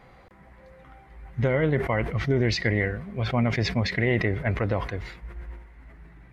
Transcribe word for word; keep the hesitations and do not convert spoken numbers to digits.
The early part of Luther's career was one of his most creative and productive.